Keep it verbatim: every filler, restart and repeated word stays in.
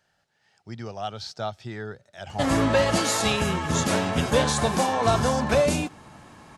We do a lot of stuff here at home.